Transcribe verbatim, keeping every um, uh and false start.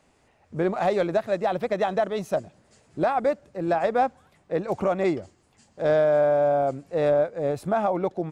هي اللي داخله دي على فكره دي عندها أربعين سنه، لعبت اللاعبه الاوكرانيه آآ آآ اسمها اقول لكم